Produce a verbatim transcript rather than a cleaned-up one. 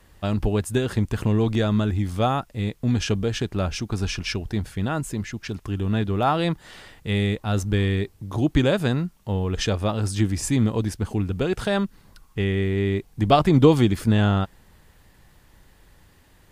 רעיון פורץ דרך עם טכנולוגיה מלהיבה ומשבשת לשוק הזה של שירותים פיננסיים, שוק של טריליוני דולרים. אז בגרופ אחת עשרה, או לשעבר אס ג'י וי סי, מאוד ישמחו לדבר איתכם. דיברתי עם דובי לפני ה...